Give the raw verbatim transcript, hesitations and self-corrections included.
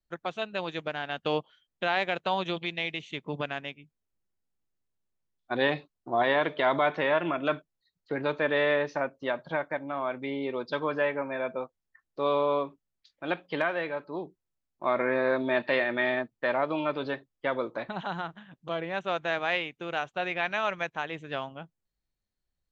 और पसंद है मुझे बनाना, तो ट्राई करता हूँ जो भी नई डिश सीखूं बनाने की। अरे वाह यार, क्या बात है यार। मतलब फिर तो तेरे साथ यात्रा करना और भी रोचक हो जाएगा मेरा तो तो मतलब खिला देगा तू। और मैं ते, मैं तैरा दूंगा तुझे, क्या बोलता है? बढ़िया सौदा है भाई, तू रास्ता दिखाना और मैं थाली सजाऊंगा।